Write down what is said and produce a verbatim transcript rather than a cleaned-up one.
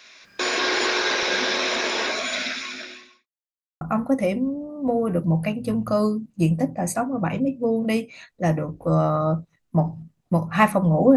Ông có thể mua được một căn chung cư diện tích là sáu mươi bảy mét vuông đi, là được ờ, một một hai phòng ngủ